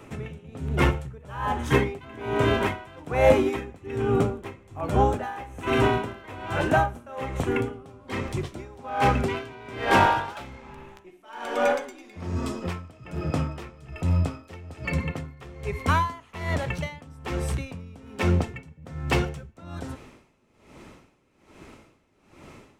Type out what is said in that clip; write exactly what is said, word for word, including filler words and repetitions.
Could I treat me the way you do? Or would I see a love so true if you were me? If I were you, if I had a chance to see the good.